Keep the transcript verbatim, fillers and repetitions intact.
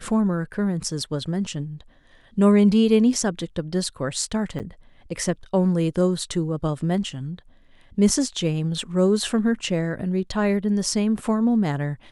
former occurrences was mentioned, nor indeed any subject of discourse started, except only those two above mentioned, Missus James rose from her chair and retired in the same formal manner